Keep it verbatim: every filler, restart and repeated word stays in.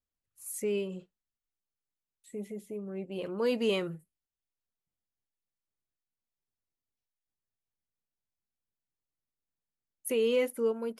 Sí, sí, sí, sí, muy bien, muy bien. Sí, estuvo muy